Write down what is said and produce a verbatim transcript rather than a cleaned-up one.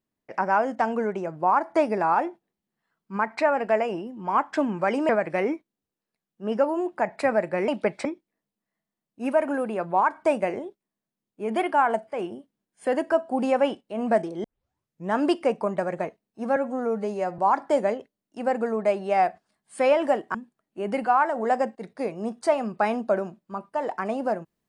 அதாவது தங்களுடைய வார்த்தைகளால் மற்றவர்களை மாற்றும் வலிமையவர்கள், மிகவும் கற்றவர்கள் பெற்று இவர்களுடைய வார்த்தைகள் எதிர்காலத்தை செதுக்கக்கூடியவை என்பதில் நம்பிக்கை கொண்டவர்கள். இவர்களுடைய வார்த்தைகள், இவர்களுடைய செயல்கள் எதிர்கால உலகத்திற்கு நிச்சயம் பயன்படும். மக்கள் அனைவரும்